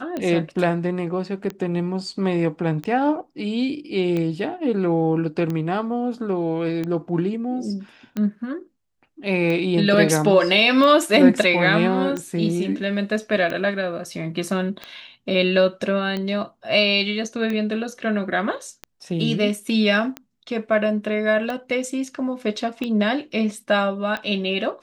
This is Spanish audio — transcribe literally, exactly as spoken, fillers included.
Ah, el exacto. plan de negocio que tenemos medio planteado y eh, ya eh, lo, lo terminamos, lo, eh, lo pulimos Mm, ujú. eh, y Lo entregamos. exponemos, Lo exponemos, entregamos y sí. simplemente esperar a la graduación, que son el otro año. Eh, yo ya estuve viendo los cronogramas y Sí, decía que para entregar la tesis como fecha final estaba enero.